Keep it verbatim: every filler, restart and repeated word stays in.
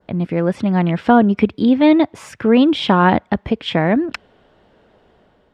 And if you're listening on your phone, you could even screenshot a picture